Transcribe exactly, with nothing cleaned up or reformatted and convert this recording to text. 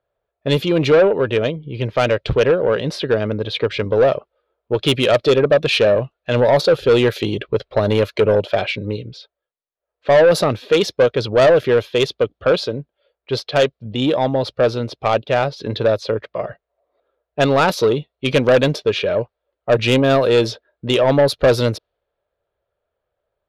And if you enjoy what we're doing, you can find our Twitter or Instagram in the description below. We'll keep you updated about the show, and we'll also fill your feed with plenty of good old-fashioned memes. Follow us on Facebook as well if you're a Facebook person. Just type The Almost Presidents Podcast into that search bar. And lastly, you can write into the show. Our Gmail is The Almost Presidents